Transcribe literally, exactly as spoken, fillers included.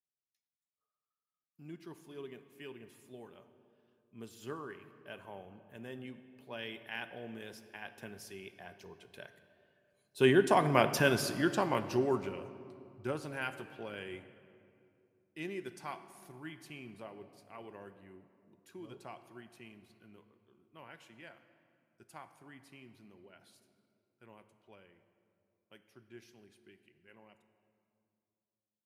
Neutral field against, field against Florida, Missouri at home, and then you play at Ole Miss, at Tennessee, at Georgia Tech. So you're talking about Tennessee. You're talking about Georgia doesn't have to play any of the top three teams. I would I would argue two of the top three teams in the no actually yeah the top three teams in the West. They don't have to play, like traditionally speaking. They don't have to